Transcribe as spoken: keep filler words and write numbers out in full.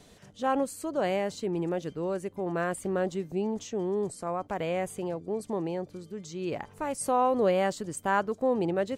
Já no sudoeste, mínima de doze com máxima de vinte e um. Sol aparece em alguns momentos do dia. Faz sol no oeste do estado com mínima de